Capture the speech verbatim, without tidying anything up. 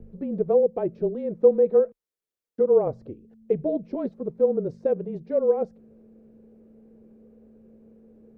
being developed by Chilean filmmaker Jodorowsky. A bold choice for the film in the seventies, Jodorowsky